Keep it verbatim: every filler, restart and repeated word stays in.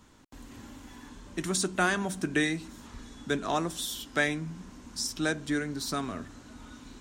It was the time of the day when all of Spain slept during the summer.